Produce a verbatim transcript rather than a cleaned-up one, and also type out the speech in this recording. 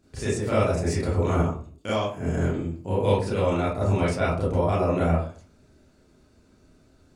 precis i föreläsningssituationen här. Ja. Um, och också då att, att hon var expert på alla de där